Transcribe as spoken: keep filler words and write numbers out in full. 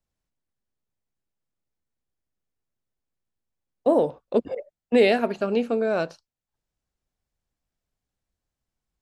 Oh, okay. Nee, habe ich noch nie von gehört.